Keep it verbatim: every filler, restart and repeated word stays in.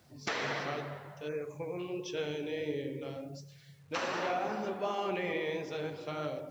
خط خون چنین است نگهبانی ز خط